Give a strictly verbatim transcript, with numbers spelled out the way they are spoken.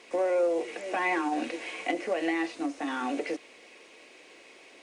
grew sound into a national sound because